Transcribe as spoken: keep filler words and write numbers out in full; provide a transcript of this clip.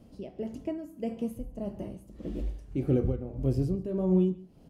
Platícanos de qué se trata este proyecto. Híjole, bueno, pues es un tema muy